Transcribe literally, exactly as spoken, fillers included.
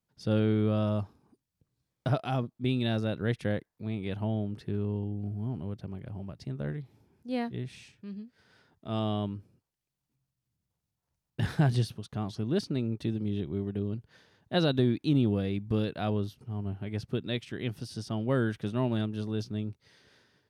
So, uh, I, I, being as at the racetrack, we didn't get home till, I don't know what time I got home, about ten thirty? Yeah. Ish. Mm-hmm. Um, I just was constantly listening to the music we were doing, as I do anyway, but I was, I don't know, I guess putting extra emphasis on words, because normally I'm just listening